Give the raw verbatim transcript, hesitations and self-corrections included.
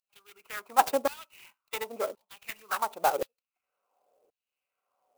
I really care too much about. It is enjoyable. I care too much about it.